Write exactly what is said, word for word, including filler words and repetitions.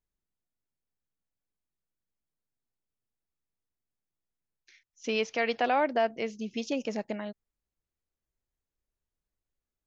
Sí, es que ahorita la verdad es difícil que saquen algo.